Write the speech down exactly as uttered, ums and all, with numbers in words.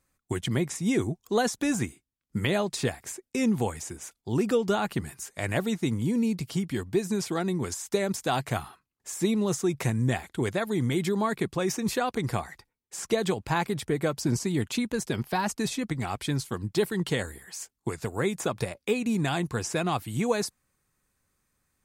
which makes you less busy. Mail checks, invoices, legal documents, and everything you need to keep your business running with Stamps dot com. Seamlessly connect with every major marketplace and shopping cart. Schedule package pickups and see your cheapest and fastest shipping options from different carriers with rates up to eighty-nine percent off U S